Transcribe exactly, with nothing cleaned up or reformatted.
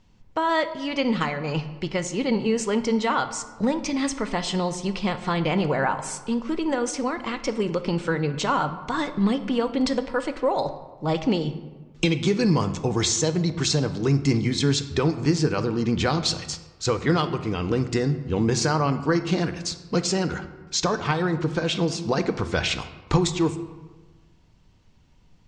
But you didn't hire me because you didn't use LinkedIn Jobs. LinkedIn has professionals you can't find anywhere else, including those who aren't actively looking for a new job, but might be open to the perfect role, like me. In a given month, over seventy percent of LinkedIn users don't visit other leading job sites. So if you're not looking on LinkedIn, you'll miss out on great candidates, like Sandra. Start hiring professionals like a professional. Post your...